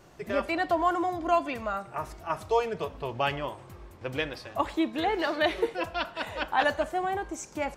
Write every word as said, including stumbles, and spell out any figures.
Γιατί είναι το μόνο μου πρόβλημα. Α, αυτό είναι το, το μπάνιο. Δεν μπλένεσαι. Όχι, μπλέναμε. Αλλά το θέμα είναι ότι σκέφτομαι.